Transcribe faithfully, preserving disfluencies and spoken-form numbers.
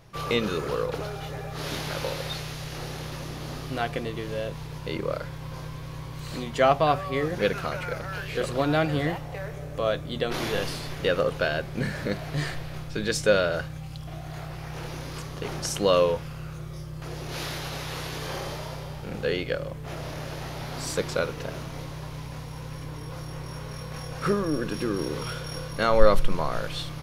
into the world. Eat my balls. I'm not gonna do that. Yeah, you are. When you drop off here, we had a contract. There's Shut one up. down here, but you don't do this. Yeah, that was bad. So just uh, take it slow. And there you go. Six out of ten. Now we're off to Mars.